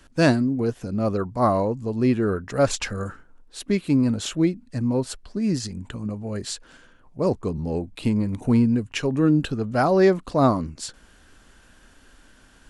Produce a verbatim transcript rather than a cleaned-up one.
Then, with another bow, the leader addressed her, speaking in a sweet and most pleasing tone of voice. "Welcome, O King and Queen of Children, to the Valley of Clowns."